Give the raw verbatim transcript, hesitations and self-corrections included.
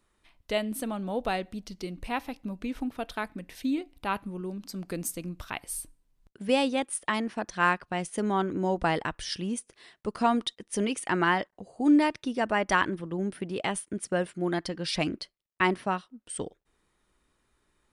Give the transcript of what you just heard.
Denn Simon Mobile bietet den perfekten Mobilfunkvertrag mit viel Datenvolumen zum günstigen Preis. Wer jetzt einen Vertrag bei Simon Mobile abschließt, bekommt zunächst einmal hundert Gigabyte Datenvolumen für die ersten zwölf Monate geschenkt. Einfach so.